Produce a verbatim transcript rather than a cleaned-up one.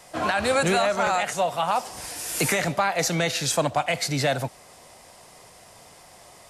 Nou, nu, het nu wel hebben we het echt wel gehad. Ik kreeg een paar sms'jes van een paar exen die zeiden van...